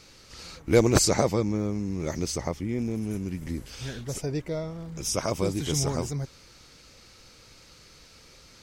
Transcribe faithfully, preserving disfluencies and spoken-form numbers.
لا من الصحافه من احنا الصحفيين مريقلين. بس هذيك الصحافه هذيك الصحافه